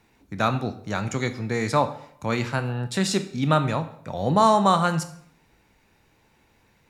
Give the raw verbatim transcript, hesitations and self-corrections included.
남부 양쪽의 군대에서 거의 한 칠십이만 명, 어마어마한